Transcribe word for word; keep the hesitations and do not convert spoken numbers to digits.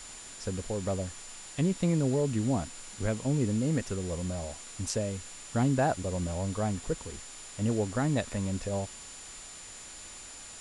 said the poor brother. "Anything in the world you want, you have only to name it to the little mill, and say, 'Grind that, little mill, and grind quickly,' and it will grind that thing until—"